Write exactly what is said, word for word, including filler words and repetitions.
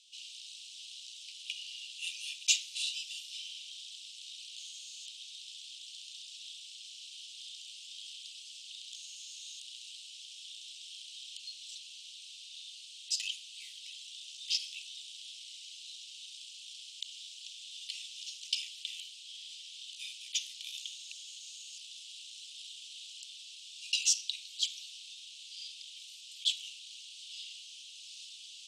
Something goes wrong. Goes wrong.